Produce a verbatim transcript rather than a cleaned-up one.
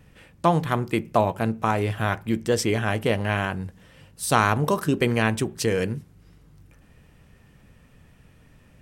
ต้องทำติดต่อกันไปหากหยุดจะเสียหายแก่งานสามก็คือเป็นงานฉุกเฉิน